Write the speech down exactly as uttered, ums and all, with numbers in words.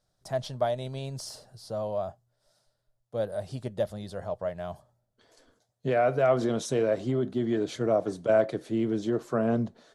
tension by any means. So, uh, but uh, he could definitely use our help right now. Yeah, I was going to say that he would give you the shirt off his back if he was your friend